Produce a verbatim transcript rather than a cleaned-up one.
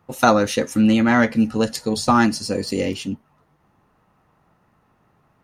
Fellowship from the American Political Science Association.